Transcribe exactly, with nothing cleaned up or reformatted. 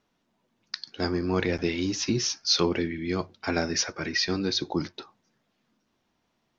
La memoria de Isis sobrevivió a la desaparición de su culto.